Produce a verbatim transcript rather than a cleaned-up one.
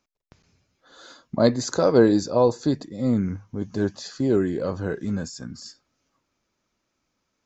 My discoveries all fit in with their theory of her innocence.